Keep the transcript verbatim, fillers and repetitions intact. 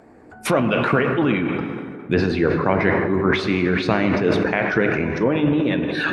From the Crit Loop, this is your project overseer scientist, Patrick, and joining me in